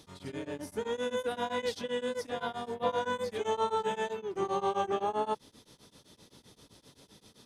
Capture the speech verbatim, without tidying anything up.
却死在十架，挽救人堕落。